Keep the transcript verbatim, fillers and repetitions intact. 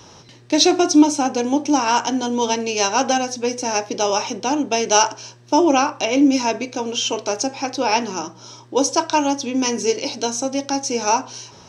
كشفت مصادر مطلعة أن المغنية غادرت بيتها في ضواحي الدار البيضاء فور علمها بكون الشرطة تبحث عنها، واستقرت بمنزل إحدى صديقاتها